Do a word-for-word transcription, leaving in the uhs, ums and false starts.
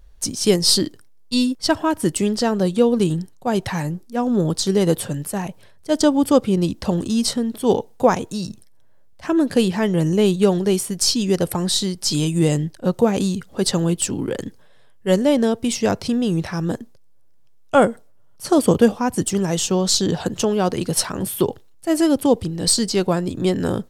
几件事。一，像花子君这样的幽灵、怪谈、妖魔之类的存在，在这部作品里统一称作怪异。他们可以和人类用类似契约的方式结缘，而怪异会成为主人，人类呢必须要听命于他们。二，厕所对花子君来说是很重要的一个场所。在这个作品的世界观里面呢，